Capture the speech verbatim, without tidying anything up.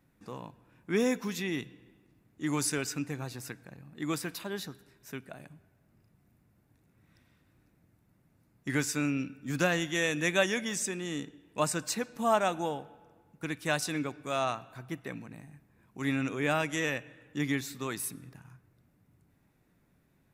왜 굳이 이곳을 선택하셨을까요? 이곳을 찾으셨을까요? 이것은 유다에게 내가 여기 있으니 와서 체포하라고 그렇게 하시는 것과 같기 때문에 우리는 의아하게 여길 수도 있습니다.